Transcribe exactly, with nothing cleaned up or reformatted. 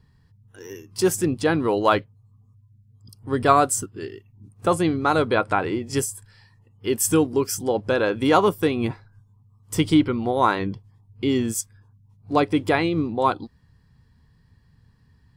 just in general, like, regards, it doesn't even matter about that, it just, it still looks a lot better. The other thing to keep in mind is, like, the game might